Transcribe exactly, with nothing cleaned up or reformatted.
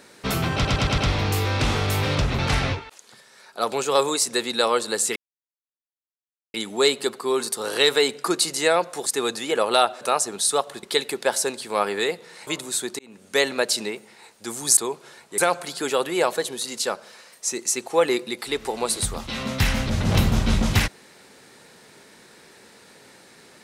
Alors bonjour à vous, ici David Laroche de la série Wake Up Call, votre réveil quotidien pour booster votre vie. Alors là, c'est le soir, plus de quelques personnes qui vont arriver. J'ai envie de vous souhaiter une belle matinée, de vous impliquer aujourd'hui. Et en fait, je me suis dit, tiens, c'est quoi les, les clés pour moi ce soir ?